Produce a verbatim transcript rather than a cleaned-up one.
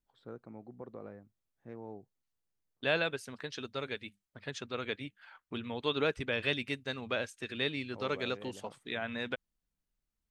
خسارة كان موجود برضو على ايام. هو هو. لا لا، بس ما كانش للدرجه دي، ما كانش للدرجه دي. والموضوع دلوقتي بقى غالي جدا، وبقى استغلالي هو لدرجه بقى لا غالي توصف حرفيا. يعني.